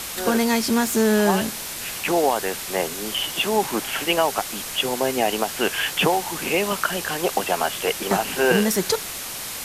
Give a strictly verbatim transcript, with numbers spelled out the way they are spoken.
お願いします。はい、今日はですね、西調布釣ヶ丘一丁目にあります調布平和会館にお邪魔しています。皆さんちょっ